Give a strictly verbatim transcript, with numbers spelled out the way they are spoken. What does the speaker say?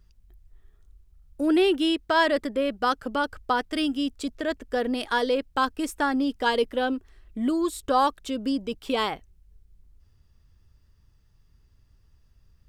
उ'नें गी भारत दे बक्ख बक्ख पात्रें गी चित्रत करने आह्‌ले पाकिस्तानी कार्यक्रम लूज टाक च बी दिक्खेआ ऐ।